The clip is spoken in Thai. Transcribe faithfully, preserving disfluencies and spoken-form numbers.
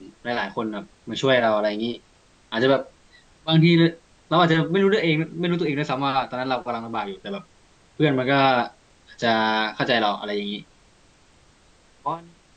หลายๆคนแบบมาช่วยเราอะไรอย่างนี้อาจจะแบบบางทีเราอาจจะไม่รู้ตัวเองไม่รู้ตัวเองด้วยซ้ำว่าตอนนั้นเรากำลังลำบากอยู่แต่แบบเพื่อนมันก็จะเข้าใจเราอะไรอย่างนี้เพราะ